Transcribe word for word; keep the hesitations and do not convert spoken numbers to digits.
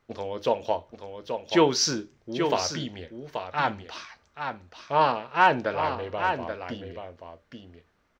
不同的状况，不同的状况就是无法避免，无法避免暗盘暗盘啊暗的来没办法，暗的来没办法避免。